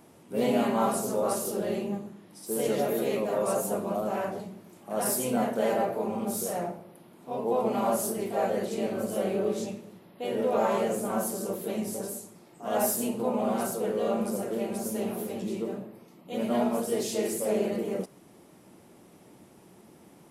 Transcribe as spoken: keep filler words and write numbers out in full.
Venha a nós o vosso reino, seja feita a vossa vontade, assim na terra como no céu. O pão nosso de cada dia nos dai hoje, perdoai as nossas ofensas, assim como nós perdoamos a quem nos tem ofendido, e não nos deixeis cair em